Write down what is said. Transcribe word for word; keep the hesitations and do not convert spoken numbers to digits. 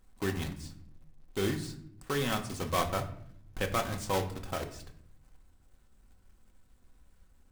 Ingredients: goose, three ounces of butter, pepper and salt to taste.